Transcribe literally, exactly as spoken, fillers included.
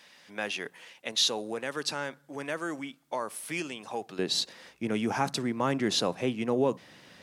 measure. And so whenever time, whenever we are feeling hopeless, you know, you have to remind yourself, hey, you know what?